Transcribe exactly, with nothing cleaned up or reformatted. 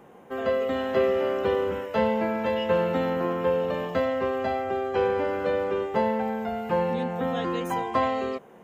Yun po ba guys, so may